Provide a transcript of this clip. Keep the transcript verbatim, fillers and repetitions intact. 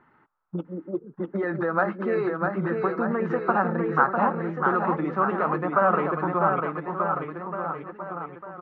Y, y, y el tema es que, y el tema es que después tú me dices para rematar que lo que utiliza únicamente para reírte con tus amigos.